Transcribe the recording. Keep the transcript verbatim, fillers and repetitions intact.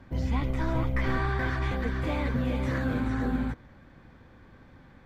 J'attends encore le dernier train.